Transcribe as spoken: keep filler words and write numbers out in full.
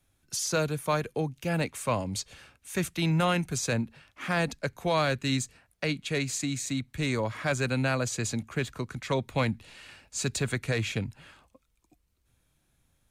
certified organic farms. fifty-nine percent had acquired these H A C C P or Hazard Analysis and Critical Control Point certification.